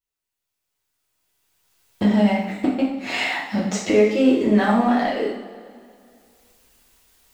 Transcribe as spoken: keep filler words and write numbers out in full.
É. Pior que não.